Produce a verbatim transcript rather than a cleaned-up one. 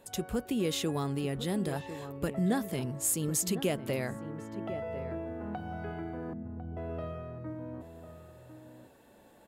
to put the issue on the agenda, but nothing seems to get there.